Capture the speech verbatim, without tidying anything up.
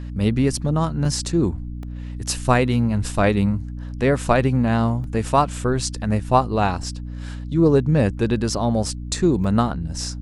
Maybe it's monotonous too. It's fighting and fighting. They are fighting now. They fought first and they fought last. You will admit that it is almost too monotonous.